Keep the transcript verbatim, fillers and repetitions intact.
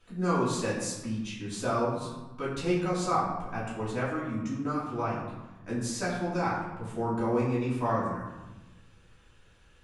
No, said speech, yourselves, but take us up at whatever you do not like, and settle that before going any farther.